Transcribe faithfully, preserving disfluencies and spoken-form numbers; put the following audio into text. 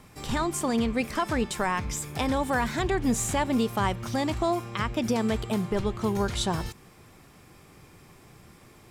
counseling and recovery tracks, and over one hundred seventy-five clinical, academic, and biblical workshops.